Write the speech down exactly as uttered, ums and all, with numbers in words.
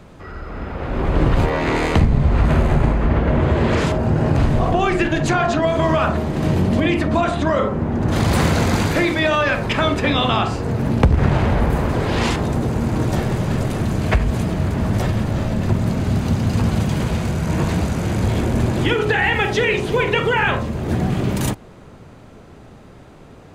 Our boys in the church are overrun. We need to push through. P B I are counting on us. Use the M G, sweep the ground!